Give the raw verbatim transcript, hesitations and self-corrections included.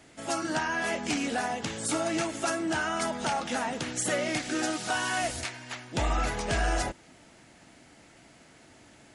风来一来，所有烦恼抛开 ，Say goodbye， 我的。